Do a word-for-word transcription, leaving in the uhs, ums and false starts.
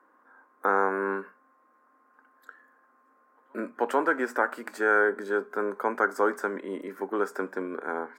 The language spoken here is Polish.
Um, początek jest taki, gdzie, gdzie ten kontakt z ojcem i, i w ogóle z tym, tym